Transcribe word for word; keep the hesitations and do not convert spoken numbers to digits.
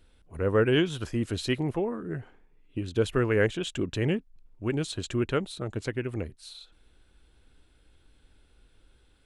Whatever it is the thief is seeking for, he is desperately anxious to obtain it. Witness his two attempts on consecutive nights.